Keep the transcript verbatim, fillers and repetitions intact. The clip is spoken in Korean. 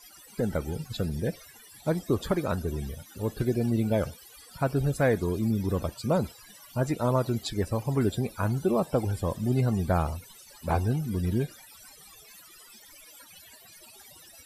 된다고 하셨는데 아직도 처리가 안 되고 있네요. 어떻게 된 일인가요? 카드 회사에도 이미 물어봤지만 아직 아마존 측에서 환불 요청이 안 들어왔다고 해서 문의합니다. 라는 문의를